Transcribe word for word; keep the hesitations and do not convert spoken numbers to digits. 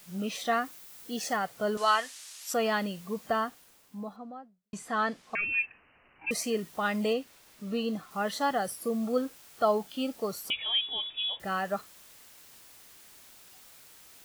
मिश्रा, ईशा तलवार, सयानी गुप्ता, मोहम्मद इसान, सुशील पाण्डे, विन हर्ष र सुम्बुल तौकिरको